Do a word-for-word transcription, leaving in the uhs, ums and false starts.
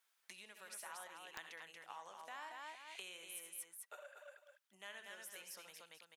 the universality underneath all of that is none of those things will make